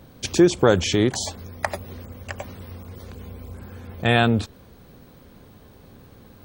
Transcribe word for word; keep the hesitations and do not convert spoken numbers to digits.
two spreadsheets, and